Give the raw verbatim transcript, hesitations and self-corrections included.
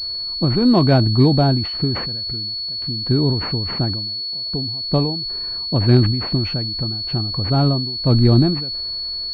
Az önmagát globális főszereplőnek tekintő Oroszország, amely atomhatalom, az ENSZ Biztonsági Tanácsának az állandó tagja, a nemzet